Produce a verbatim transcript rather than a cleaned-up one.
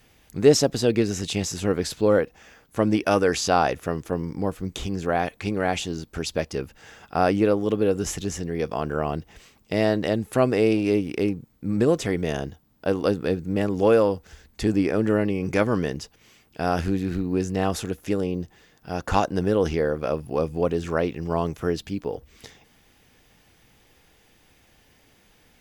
This episode gives us a chance to sort of explore it from the other side, from from more from King's Ra- King Rash's perspective. Uh, you get a little bit of the citizenry of Onderon, and and from a, a, a military man, a, a man loyal to the Onderonian government, uh, who who is now sort of feeling uh, caught in the middle here of, of of what is right and wrong for his people.